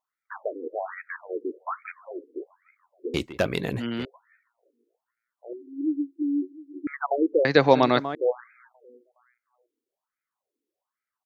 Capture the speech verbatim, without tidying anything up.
hittäminen. Mm. Itse huomannut, että